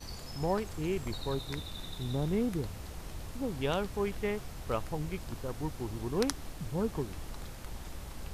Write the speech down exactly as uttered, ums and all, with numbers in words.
মই এই বিষয়টোত ইমানেই বেয়া যে ইয়াৰ সৈতে প্ৰাসংগিক কিতাপবোৰ পঢ়িবলৈ ভয় কৰোঁ।